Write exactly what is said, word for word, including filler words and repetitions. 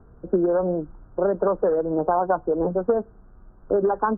decidieron retroceder en esas vacaciones. Entonces, eh, la cantidad